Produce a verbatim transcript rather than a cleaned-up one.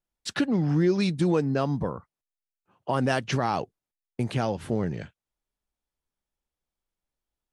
couldn't really do a number on that drought in California.